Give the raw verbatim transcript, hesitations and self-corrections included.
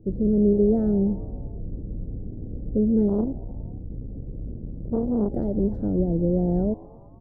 จะพิมพ์วันนี้หรือยังรู้ไหมเรื่องนั้นกลายเป็นข่าวใหญ่ไปแล้ว